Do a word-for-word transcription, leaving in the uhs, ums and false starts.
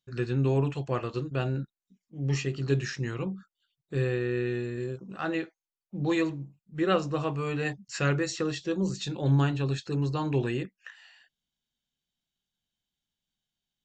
dedin, doğru toparladın. Ben bu şekilde düşünüyorum. Ee, hani bu yıl biraz daha böyle serbest çalıştığımız için, online çalıştığımızdan dolayı